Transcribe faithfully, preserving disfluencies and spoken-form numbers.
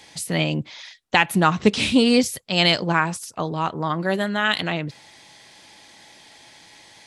saying that's not the case. And it lasts a lot longer than that. And I am